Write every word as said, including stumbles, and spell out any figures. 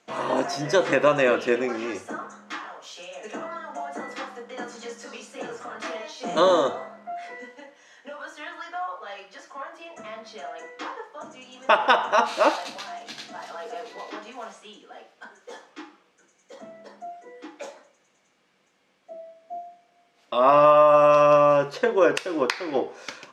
아 진짜 대단해요 재능이. 어. 아 최고야 최고 최고.